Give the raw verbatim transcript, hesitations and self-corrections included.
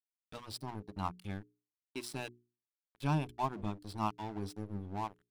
Bella Stoner did not care. He said, "A giant water bug does not always live in the water.